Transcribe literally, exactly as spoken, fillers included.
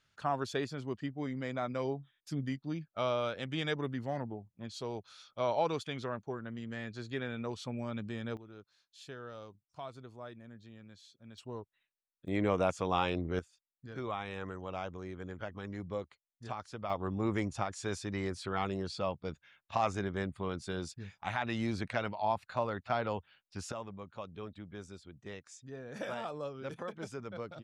conversations with people you may not know too deeply, uh, and being able to be vulnerable. And so uh, all those things are important to me, man. Just getting to know someone and being able to share a positive light and energy in this in this world. You know, that's aligned with yeah. who I am and what I believe. And in fact, my new book yeah. talks about removing toxicity and surrounding yourself with positive influences. Yeah. I had to use a kind of off-color title to sell the book called Don't Do Business with Dicks. Yeah, I love it. The purpose of the book,